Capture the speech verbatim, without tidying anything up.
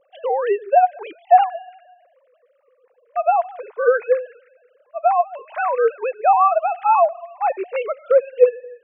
stories that we tell about conversion, about encounters with God, about how I became a Christian.